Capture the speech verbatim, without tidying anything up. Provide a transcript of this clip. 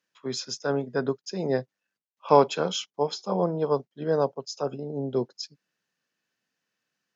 twój systemik dedukcyjnie, chociaż powstał on niewątpliwie na podstawie indukcji.